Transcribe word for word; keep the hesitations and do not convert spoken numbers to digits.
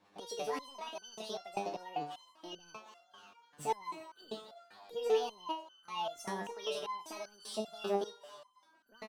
And she goes, well, he's in the back of the van, so she opens up the door, and, and uh, so, uh, here's a man that I saw a couple years ago at Sutherland, shook hands with me, rock